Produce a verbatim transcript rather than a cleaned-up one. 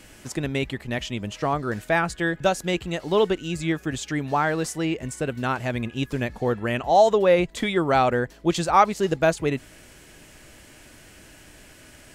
It's going to make your connection even stronger and faster, thus making it a little bit easier for you to stream wirelessly instead of not having an Ethernet cord ran all the way to your router, which is obviously the best way to